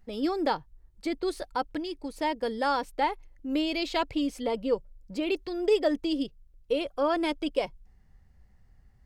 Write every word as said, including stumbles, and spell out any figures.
नेईं होंदा जे तुस अपनी कुसै गल्ला आस्तै मेरे शा फीस लैगेओ जेह्ड़ी तुं'दी गलती ही। एह् अनैतिक ऐ।